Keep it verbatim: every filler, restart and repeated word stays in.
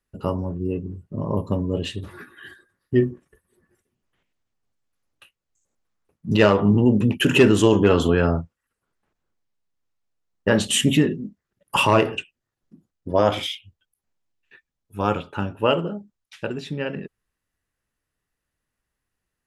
Kalmadı diye gibi. O konuları şey. Ya bu, bu Türkiye'de zor biraz o ya. Yani çünkü hayır var var tank var da kardeşim yani